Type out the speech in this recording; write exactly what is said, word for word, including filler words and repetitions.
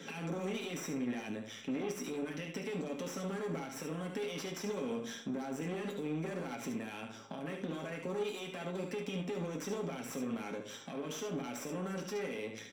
আগ্রহী AC Milan. Leeds United থেকে গত সামারে বার্সেলোনাতে এসেছিল ব্রাজিলিয়ান উইঙ্গার রাফিনা। অনেক লড়াই করেই এই তারকাকে কিনতে হয়েছিল বার্সেলোনার। অবশ্য বার্সেলোনার চেয়ে